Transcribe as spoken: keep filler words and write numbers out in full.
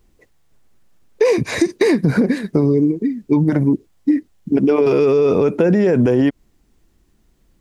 वो फिर मतलब होता नहीं है दही